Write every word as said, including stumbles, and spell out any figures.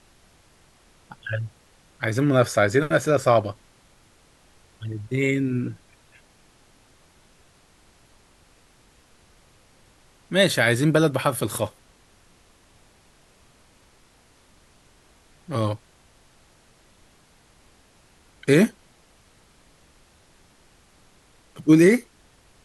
عايزين منافسة، عايزين أسئلة صعبة. عايزين. ماشي، عايزين بلد بحرف الخاء. اه. ايه؟ بتقول ايه؟